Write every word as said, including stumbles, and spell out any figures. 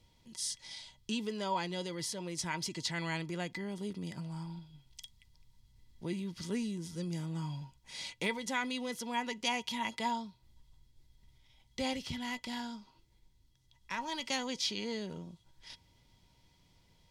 Even though I know there were so many times he could turn around and be like, girl, leave me alone. Will you please leave me alone? Every time he went somewhere, I'm like, Dad, can I go? Daddy, can I go? I want to go with you.